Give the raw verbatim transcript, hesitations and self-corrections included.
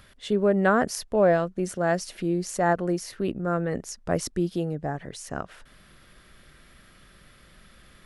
She would not spoil these last few sadly sweet moments by speaking about herself.